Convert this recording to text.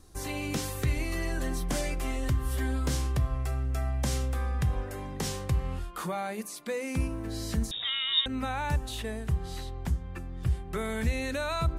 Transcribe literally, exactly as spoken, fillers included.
Quiet space inside my chest, burning up